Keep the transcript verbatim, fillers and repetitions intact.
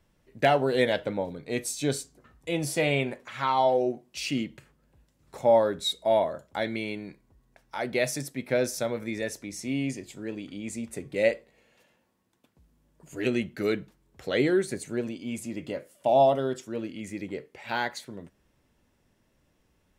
that we're in at the moment. It's just insane how cheap cards are. I mean, I guess it's because some of these S B Cs, it's really easy to get really good players. It's really easy to get fodder. It's really easy to get packs from them.